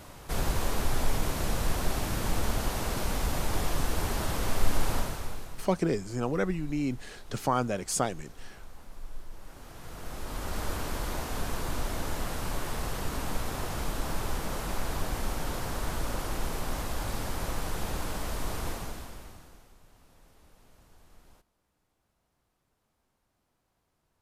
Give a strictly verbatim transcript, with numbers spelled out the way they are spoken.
Fuck it is, you know, whatever you need to find that excitement.